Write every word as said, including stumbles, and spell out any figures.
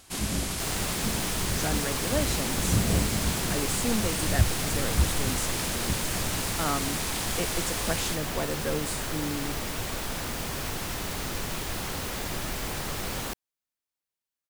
gun regulations. I assume they do that because they're interested in safety. Um, it, it's a question of whether those who